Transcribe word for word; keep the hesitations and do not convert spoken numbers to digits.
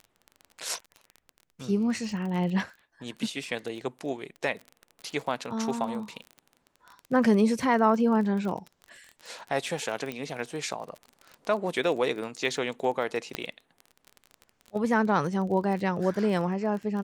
题目是啥来着？嗯、你必须选择一个部位代替换成厨房用品。哦、那肯定是菜刀替换成手。哎，确实啊，这个影响是最少的。但我觉得我也能接受用锅盖代替脸。我不想长得像锅盖这样，我的脸我还是要非常